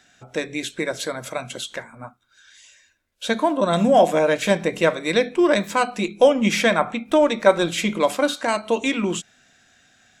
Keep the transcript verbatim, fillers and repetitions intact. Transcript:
di ispirazione francescana. Secondo una nuova e recente chiave di lettura, infatti, ogni scena pittorica del ciclo affrescato illustra